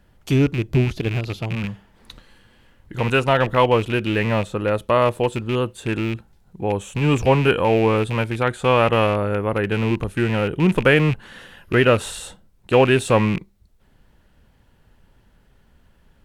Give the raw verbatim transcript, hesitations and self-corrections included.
givet lidt boost i den her sæson. Mm. Vi kommer til at snakke om Cowboys lidt længere, så lad os bare fortsætte videre til vores nyhedsrunde, og øh, som jeg fik sagt, så er der, øh, var der i denne uge et par fyringer uden for banen. Raiders gjorde det, som